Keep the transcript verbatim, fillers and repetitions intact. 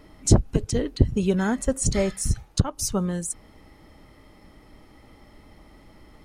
pitted the United States top swimmers